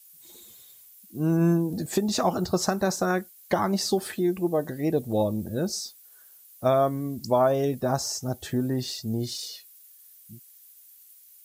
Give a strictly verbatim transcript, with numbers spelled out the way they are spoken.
Finde ich auch interessant, dass da gar nicht so viel drüber geredet worden ist, ähm, weil das natürlich nicht